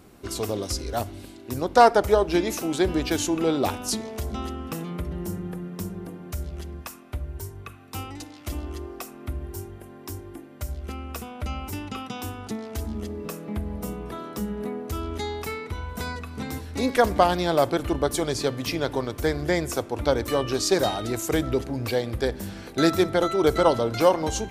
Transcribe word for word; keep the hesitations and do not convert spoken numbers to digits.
dalla sera. In nottata piogge diffuse invece sul Lazio. In Campania la perturbazione si avvicina con tendenza a portare piogge serali e freddo pungente. Le temperature però dal giorno successivo